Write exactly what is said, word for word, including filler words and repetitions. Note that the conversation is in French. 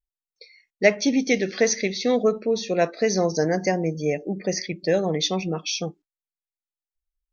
L'activité de prescription repose sur la présence d'un intermédiaire ou prescripteur dans l'échange marchand.